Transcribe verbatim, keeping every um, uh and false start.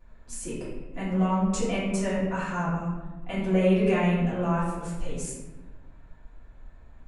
sick, and longed to enter a harbour and lead again a life of peace.